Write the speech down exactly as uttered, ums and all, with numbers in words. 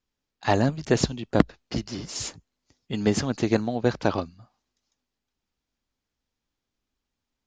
À l'invitation du pape Pie X, une maison est également ouverte à Rome.